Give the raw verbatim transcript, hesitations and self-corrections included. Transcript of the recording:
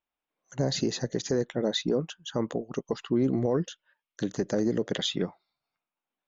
Gràcies a aquestes declaracions s'han pogut reconstruir molts dels detalls de l'operació.